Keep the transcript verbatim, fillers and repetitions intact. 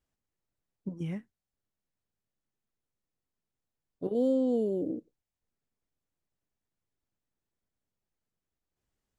Ya. Uh,